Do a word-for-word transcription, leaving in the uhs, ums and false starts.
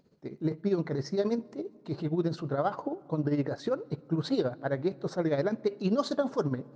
Eh, Les pido encarecidamente que ejecuten su trabajo con dedicación exclusiva para que esto salga adelante y no se transforme